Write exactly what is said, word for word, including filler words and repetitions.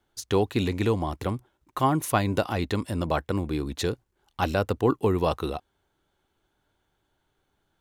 Stock ഇല്ലെങ്കിലോ മാത്രം 'can't find the item' എന്ന button ഉപയോഗിച്ച്, അല്ലാത്തപ്പോൾ ഒഴിവാക്കുക.